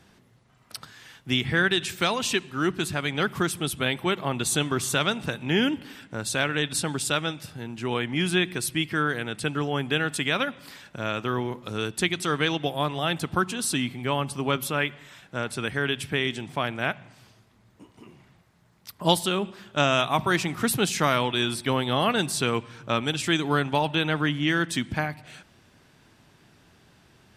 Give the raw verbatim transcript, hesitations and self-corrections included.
The Heritage Fellowship Group is having their Christmas banquet on December seventh at noon. Uh, Saturday, December seventh, enjoy music, a speaker, and a tenderloin dinner together. Uh, there, uh, tickets are available online to purchase, so you can go onto the website uh, to the Heritage page and find that. Also, uh, Operation Christmas Child is going on, and so a ministry that we're involved in every year to pack